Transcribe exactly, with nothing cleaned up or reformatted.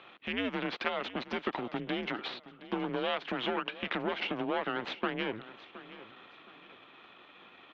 He knew that his task was difficult and dangerous, though in the last resort he could rush to the water and spring in.